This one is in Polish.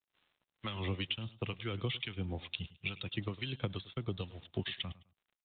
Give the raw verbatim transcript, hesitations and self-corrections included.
Mężowi często robiła gorzkie wymówki, że takiego wilka do swego domu wpuszcza.